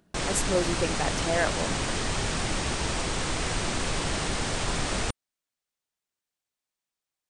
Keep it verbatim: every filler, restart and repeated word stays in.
I suppose you think that terrible.